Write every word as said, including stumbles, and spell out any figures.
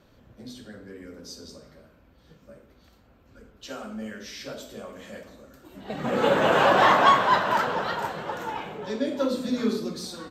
Instagram video that says like, a, like, like John Mayer shuts down Heckler. They make those videos look so